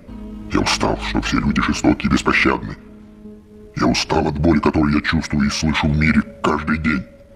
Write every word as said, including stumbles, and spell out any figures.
Я устал, что все люди жестоки и беспощадны. Я устал от боли, которую я чувствую и слышу в мире каждый день.